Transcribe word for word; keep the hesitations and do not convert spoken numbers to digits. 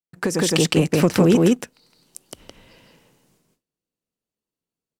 közös, közös kép fotóit.